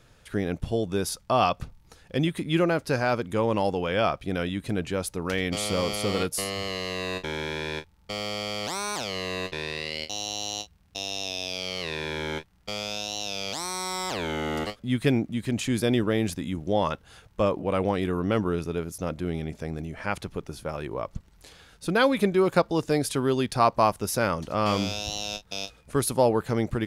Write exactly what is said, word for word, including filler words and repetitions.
screen and pull this up. And you can, you don't have to have it going all the way up. You know, you can adjust the range so so that it's you can you can choose any range that you want. But what I want you to remember is that if it's not doing anything, then you have to put this value up. So now we can do a couple of things to really top off the sound. Um, first of all, we're coming pretty